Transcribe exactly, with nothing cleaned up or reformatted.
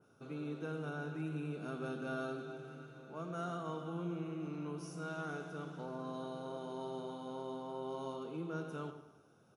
بيد هذه أبدا وما أظن الساعة قائمة